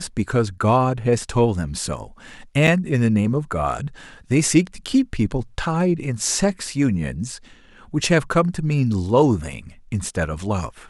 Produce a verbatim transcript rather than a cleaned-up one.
because God has told them so, and in the name of God, they seek to keep people tied in sex unions which have come to mean loathing instead of love.